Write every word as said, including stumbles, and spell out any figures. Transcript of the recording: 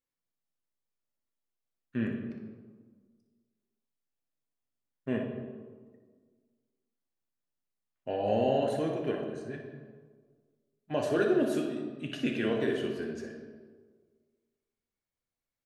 うん。うん。ああ、そういうことなんですね。まあ、それでもつ、生きていけるわけでしょ、全然。